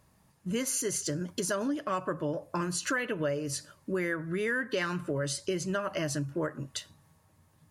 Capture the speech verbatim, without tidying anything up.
This system is only operable on straightaways where rear downforce is not as important.